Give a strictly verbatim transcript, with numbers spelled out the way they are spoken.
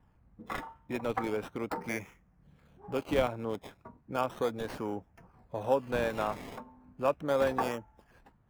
jednotlivé skrutky dotiahnuť. Následne sú hodné na zatmelenie.